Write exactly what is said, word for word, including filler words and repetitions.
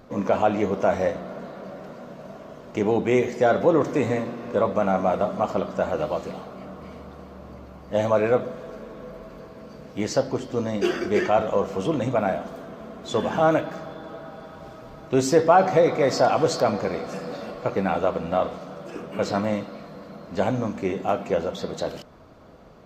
उनका हाल ये होता है कि वो बेइख्तियार बोल उठते हैं कि रब्बना मा खलक़्ता हाज़ा बातिला, ऐ हमारे रब, ये सब कुछ तूने बेकार और फजूल नहीं बनाया। सुबहानक, तो इससे पाक है कि ऐसा अबस काम करे। फ़क़िना अज़ाबन नार, बस हमें जहन्नुम के आग के अज़ाब से बचा दे।